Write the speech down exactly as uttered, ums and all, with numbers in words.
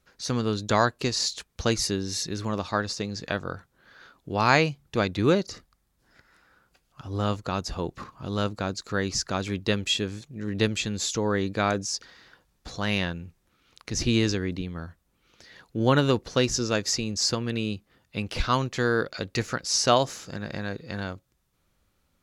some of those darkest places is one of the hardest things ever. Why do I do it? I love God's hope. I love God's grace, God's redemption, redemption story, God's plan, because He is a Redeemer. One of the places I've seen so many encounter a different self and a, and a, and a